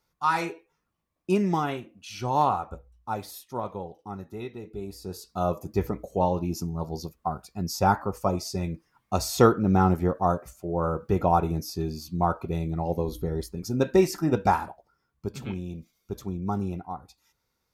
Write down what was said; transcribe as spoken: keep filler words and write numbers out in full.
I, in my job, I struggle on a day-to-day basis of the different qualities and levels of art and sacrificing a certain amount of your art for big audiences, marketing, and all those various things. And the, basically the battle between, mm-hmm. between money and art.